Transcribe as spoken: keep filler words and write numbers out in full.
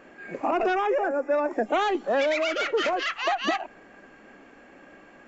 No te vayas. No te vayas. ¡Ay! ¡Eh, eh, eh!